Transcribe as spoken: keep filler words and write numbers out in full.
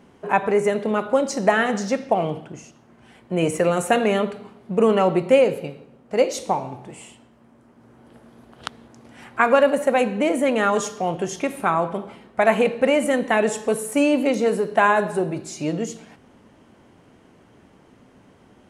apresenta uma quantidade de pontos. Nesse lançamento, Bruna obteve três pontos. Agora você vai desenhar os pontos que faltam para representar os possíveis resultados obtidos